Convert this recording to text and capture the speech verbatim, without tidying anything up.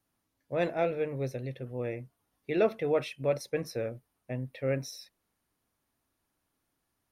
When Alvin was a little boy, he loved to watch Bud Spencer and Terence.